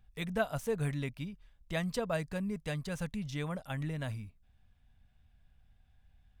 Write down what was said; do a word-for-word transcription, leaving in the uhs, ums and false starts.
एकदा असे घडले की त्यांच्या बायकांनी त्यांच्यासाठी जेवण आणले नाही.